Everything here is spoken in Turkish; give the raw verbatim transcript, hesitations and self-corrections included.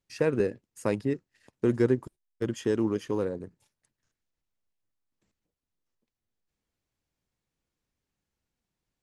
işler de sanki böyle garip garip şeylere uğraşıyorlar yani.